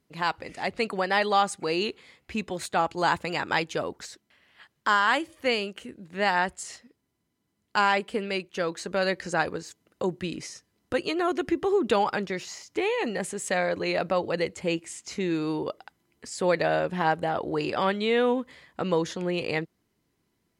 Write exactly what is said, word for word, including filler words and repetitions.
happened. I think when I lost weight, people stopped laughing at my jokes. I think that I can make jokes about it because I was obese. But, you know, the people who don't understand necessarily about what it takes to sort of have that weight on you emotionally and